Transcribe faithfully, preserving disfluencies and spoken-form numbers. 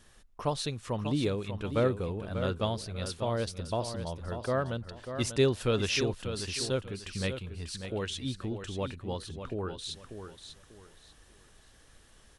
Crossing from Leo into Virgo and advancing as far as the bosom of her garment, he still further shortens his circuit, making his course equal to what it was in Taurus.